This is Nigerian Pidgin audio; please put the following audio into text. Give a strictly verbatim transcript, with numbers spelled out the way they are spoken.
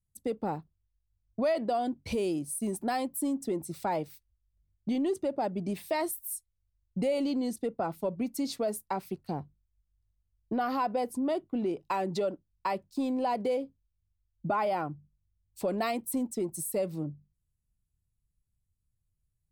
newspaper wey don tey since nineteen twenty-five. The newspaper be the first daily newspaper for British West Africa. Na Herbert Macaulay and John Akinlade buy am for nineteen twenty-seven.